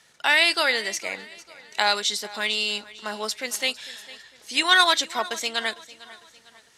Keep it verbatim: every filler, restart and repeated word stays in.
I got rid of this game, uh, which is the pony, my horse prince thing. If you want to watch a proper thing on it,